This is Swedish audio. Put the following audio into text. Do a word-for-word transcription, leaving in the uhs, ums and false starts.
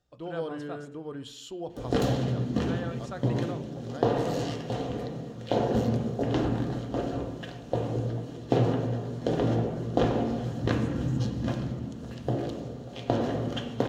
Då var, det ju, då var det ju så pass mycket. Nej, jag är exakt likadant.